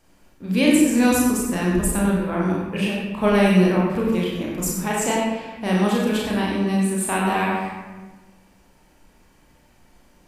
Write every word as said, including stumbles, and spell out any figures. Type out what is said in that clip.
Więc w związku z tym postanowiłam, że kolejny rok również mnie posłuchacie, może troszkę na innych zasadach.